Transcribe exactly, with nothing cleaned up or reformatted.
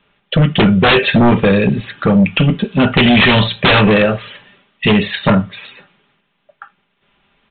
Toute bête mauvaise, comme toute intelligence perverse, est sphinx.